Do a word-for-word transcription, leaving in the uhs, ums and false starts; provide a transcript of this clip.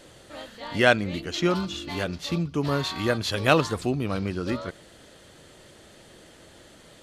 Hi ha indicacions, hi ha símptomes, hi ha senyals de fum, i mai millor dit.